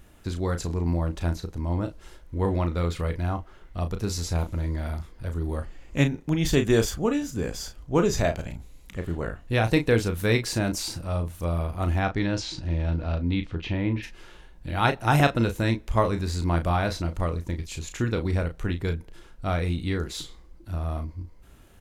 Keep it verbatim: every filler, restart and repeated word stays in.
This is where it's a little more intense at the moment. We're one of those right now, uh, but this is happening uh, everywhere. And when you say this, what is this? What is happening everywhere? Yeah, I think there's a vague sense of uh, unhappiness and uh, need for change. You know, I, I happen to think, partly this is my bias, and I partly think it's just true, that we had a pretty good uh, eight years. Um,